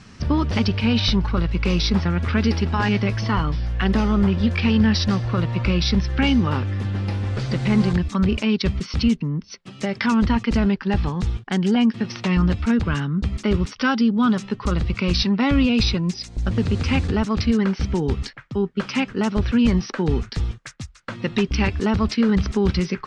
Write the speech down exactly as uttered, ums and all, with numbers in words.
Sports education qualifications are accredited by Edexcel, and are on the U K National Qualifications Framework. Depending upon the age of the students, their current academic level, and length of stay on the programme, they will study one of the qualification variations of the B Tech Level two in Sport, or B Tech Level three in Sport. The B Tech Level two in Sport is equivalent